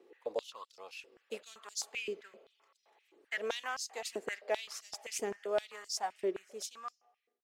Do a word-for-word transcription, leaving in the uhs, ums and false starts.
con vosotros y con tu espíritu. Hermanos, que os acercáis a este santuario de San Felicísimo,